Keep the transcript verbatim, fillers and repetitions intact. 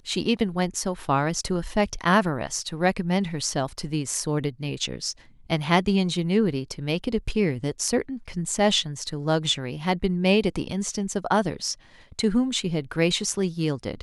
She even went so far as to affect avarice to recommend herself to these sordid natures, and had the ingenuity to make it appear that certain concessions to luxury had been made at the instance of others, to whom she had graciously yielded.